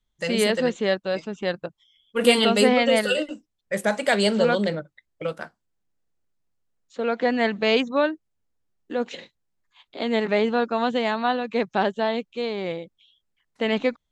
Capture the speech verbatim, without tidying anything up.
Sí, Tenis eso es cierto, eso inteligente. es cierto. Y Porque en el entonces béisbol en del el, sol, estática viendo solo dónde que, no explota. solo que en el béisbol, lo que, en el béisbol, ¿cómo se llama? Lo que pasa es que tenés que